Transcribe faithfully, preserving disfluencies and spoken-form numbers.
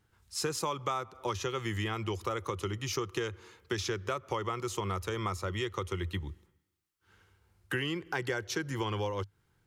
سه سال بعد عاشق ویویان دختر کاتولیکی شد که به شدت پایبند سنت‌های مذهبی کاتولیکی بود. گرین اگرچه دیوانه‌وار